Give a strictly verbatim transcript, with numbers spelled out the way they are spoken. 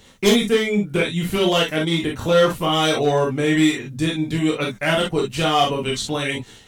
anything that you feel like I need to clarify or maybe didn't do an adequate job of explaining,